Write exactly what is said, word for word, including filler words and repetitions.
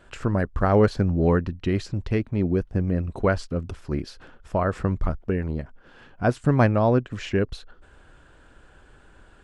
For my prowess in war did Jason take me with him in quest of the fleece, far from Pathbernia. As for my knowledge of ships,